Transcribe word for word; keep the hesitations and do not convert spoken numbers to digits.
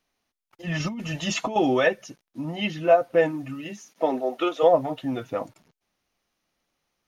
Il joue du disco au Het Nijlpaardenhuis pendant deux ans avant qu'il ne ferme.